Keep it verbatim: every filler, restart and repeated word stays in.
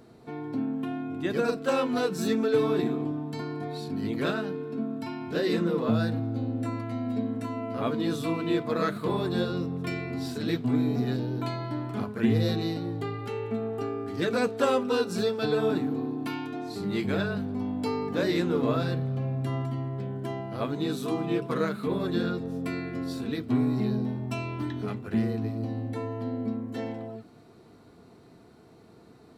Где-то там над землею снега да январь, а внизу не проходят слепые апрели. Где-то там над землею снега да январь, а внизу не проходят слепые апрели.